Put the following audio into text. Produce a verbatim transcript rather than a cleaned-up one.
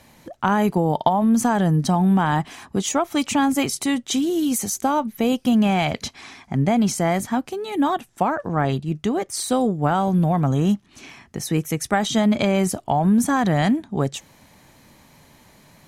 아이고, 엄살은 정말, which roughly translates to, geez, stop faking it. And then he says, how can you not fart right? You do it so well normally. This week's expression is 엄살은, which